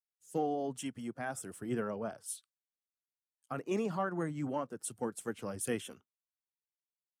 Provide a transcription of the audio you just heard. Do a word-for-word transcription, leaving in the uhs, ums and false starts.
full G P U pass-through for either O S on any hardware you want that supports virtualization.